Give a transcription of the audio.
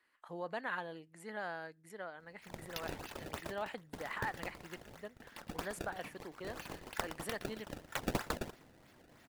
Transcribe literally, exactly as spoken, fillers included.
هو بنى على الجزيرة الجزيرة نجاح الجزيرة واحد، يعني الجزيرة واحد حقق نجاح كبير جدًا والناس بقى عرفته وكده، فالجزيرة اتنين